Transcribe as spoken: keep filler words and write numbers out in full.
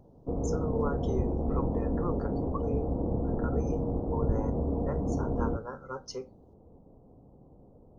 สโลวาเกียมีพรมแดนร่วมกับยูเครนฮังการีโปแลนด์และสาธารณรัฐเช็ก